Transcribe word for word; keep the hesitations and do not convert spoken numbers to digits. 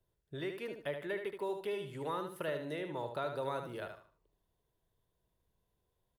लेकिन एटलेटिको के युआन फ्रैन ने मौका गंवा दिया।